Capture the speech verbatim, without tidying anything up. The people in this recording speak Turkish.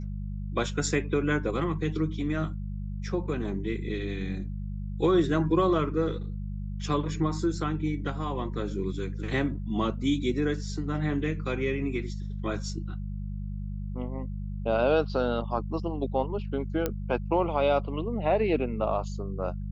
Başka sektörler de var ama petrokimya çok önemli. Ee, o yüzden buralarda çalışması sanki daha avantajlı olacaktır. Hem maddi gelir açısından hem de kariyerini geliştirme açısından. Hı hı. Ya evet, e, haklısın bu konuda çünkü petrol hayatımızın her yerinde aslında.